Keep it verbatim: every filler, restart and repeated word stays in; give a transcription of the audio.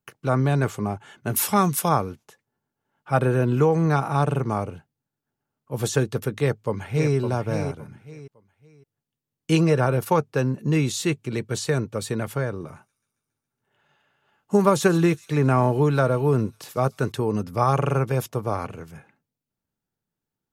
bland människorna, men framförallt hade den långa armar och försökte få grepp om hela världen. Ingrid hade fått en ny cykel i present av sina föräldrar. Hon var så lycklig när hon rullade runt vattentornet varv efter varv.